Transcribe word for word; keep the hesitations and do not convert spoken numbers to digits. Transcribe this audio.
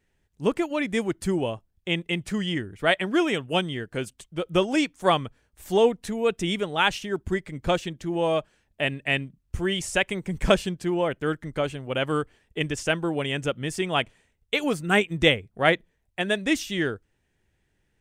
Look at what he did with Tua in, in two years, right? And really in one year, because the, the leap from flow Tua to even last year pre-concussion Tua and, and pre-second concussion Tua or third concussion, whatever, in December when he ends up missing, like, it was night and day, right? And then this year,